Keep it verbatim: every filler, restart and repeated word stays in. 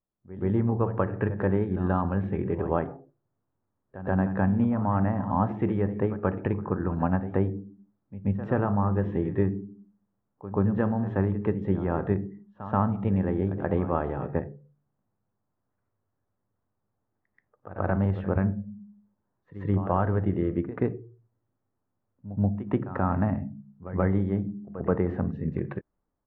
வெளிமுகப் பற்றுக்களே இல்லாமல் செய்திடுவாய். தனக்கண்ணியமான ஆசிரியத்தை பற்றி கொள்ளும் மனத்தை நிச்சலமாக செய்து கொஞ்சமும் சலிக்கச் செய்யாது சாந்தி நிலையை அடைவாயாக. பரமேஸ்வரன் ஸ்ரீ பார்வதி தேவிக்கு முக்திக்கான வழியை உபதேசம் செஞ்சிட்டு